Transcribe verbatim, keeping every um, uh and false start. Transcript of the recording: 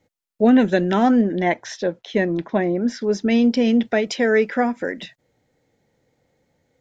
One of the non-next of kin claims was maintained by Terry Crawford.